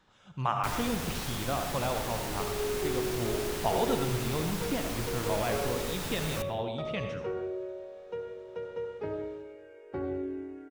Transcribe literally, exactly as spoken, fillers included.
马是用劈的，后来我告诉他，这个薄薄的东西要用片，就是老外说一片面包一片纸。